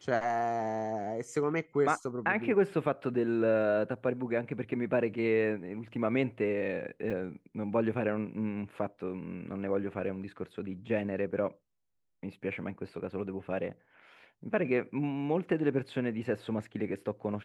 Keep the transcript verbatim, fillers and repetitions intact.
Cioè, secondo me Ma questo proprio... anche questo fatto del uh, tappare buche, anche perché mi pare che eh, ultimamente eh, non voglio fare un, un fatto, non ne voglio fare un discorso di genere, però mi spiace, ma in questo caso lo devo fare. Mi pare che m- molte delle persone di sesso maschile che sto conoscendo